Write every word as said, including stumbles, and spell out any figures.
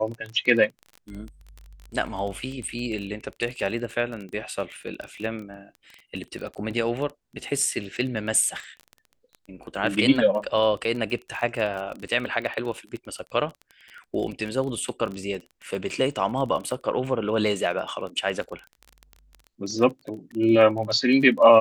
هو ما كانش كده يعني. إمم. لأ، ما هو في في اللي أنت بتحكي عليه ده فعلًا بيحصل في الأفلام آه، اللي بتبقى كوميديا أوفر، بتحس الفيلم مسخ من كتر، عارف الجديدة كأنك اه اه كأنك جبت حاجة بتعمل حاجة حلوة في البيت مسكرة، وقمت مزود السكر بزيادة، فبتلاقي طعمها بقى مسكر أوفر، اللي هو لاذع بقى خلاص مش عايز آكلها. بالظبط. الممثلين بيبقى